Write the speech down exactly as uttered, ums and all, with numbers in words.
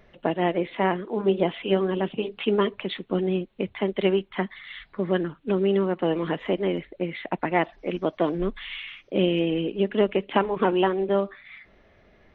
Preparar esa humillación a las víctimas que supone esta entrevista, pues bueno, lo mínimo que podemos hacer es, es apagar el botón, ¿no? Eh, yo creo que estamos hablando